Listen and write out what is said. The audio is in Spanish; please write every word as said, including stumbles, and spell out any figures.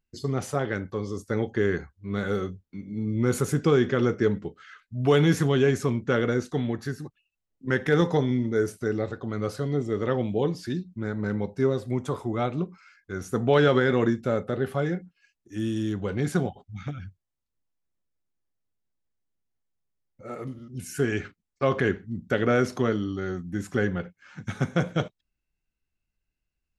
Es una saga, entonces tengo que, ne- necesito dedicarle tiempo. Buenísimo, Jason, te agradezco muchísimo. Me quedo con este, las recomendaciones de Dragon Ball, sí, me, me motivas mucho a jugarlo. Este, voy a ver ahorita Terrifier y buenísimo. Ah, sí, ok, te agradezco el eh, disclaimer.